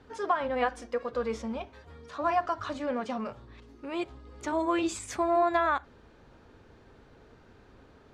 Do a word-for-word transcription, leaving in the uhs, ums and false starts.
発売のやつってことですね。爽やか果汁のジャム、めっちゃ美味しそうな。